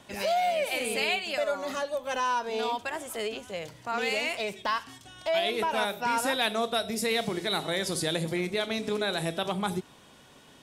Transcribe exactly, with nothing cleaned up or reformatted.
Sí, ¿en serio? Pero no es algo grave. No, pero así se dice. Miren, está Ahí embarazada. Está, dice la nota, dice ella, publica en las redes sociales, definitivamente una de las etapas más difíciles